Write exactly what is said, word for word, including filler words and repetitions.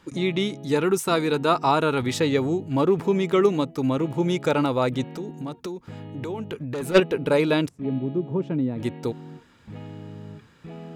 ಇಡಿ ಎರಡು ಸಾವಿರದ ಆರರ ವಿಷಯವು ಮರುಭೂಮಿಗಳು ಮತ್ತು ಮರುಭೂಮೀಕರಣವಾಗಿತ್ತು ಮತ್ತು ಡೋಂಟ್ ಡೆಸರ್ಟ್ ಡ್ರೈಲ್ಯಾಂಡ್ಸ್ ಎಂಬುದು ಘೋಷಣೆಯಾಗಿತ್ತು.